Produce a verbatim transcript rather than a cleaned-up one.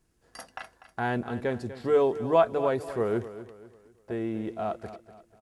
And I'm going to drill right the way through the, uh, the